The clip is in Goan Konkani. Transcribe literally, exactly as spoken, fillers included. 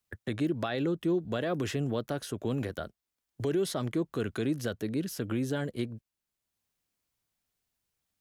म्हणटकीर बायलो त्यो बऱ्या भशेन वताक सुकोवन घेतात. बऱ्यो सामक्यो करकरीत जातकीर सगळीं जाण एक